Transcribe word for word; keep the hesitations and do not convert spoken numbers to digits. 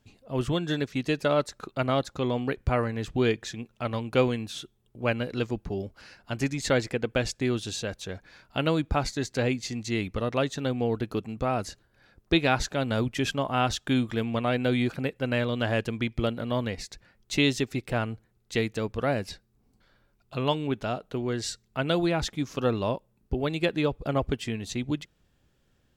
I was wondering if you did article, an article on Rick Parry and his works and, and ongoings when at Liverpool, and did he try to get the best deals, et cetera. I know he passed this to H and G, but I'd like to know more of the good and bad. Big ask, I know, just not ask Googling when I know you can hit the nail on the head and be blunt and honest. Cheers if you can, J. Dobred. Along with that, there was, I know we ask you for a lot, but when you get the op- an opportunity, would you